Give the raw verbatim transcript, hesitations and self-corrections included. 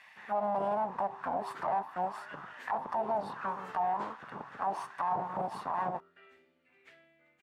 remained the post office after his home I established